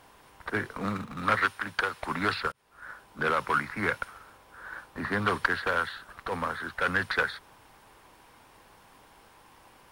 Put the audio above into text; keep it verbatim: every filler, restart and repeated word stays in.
un, una réplica curiosa de la policía, diciendo que esas tomas están hechas